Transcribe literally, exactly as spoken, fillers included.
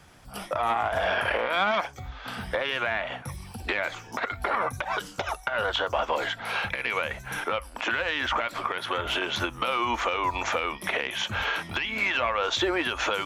Uh, anyway, yes. That's in my voice. Anyway, uh, today's Crap for Christmas is the Mo Phone phone case. These are a series of phone